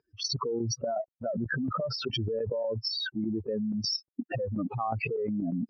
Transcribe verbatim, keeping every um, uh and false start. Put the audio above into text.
obstacles that, that we come across, such as airboards, wheelie bins, pavement parking, and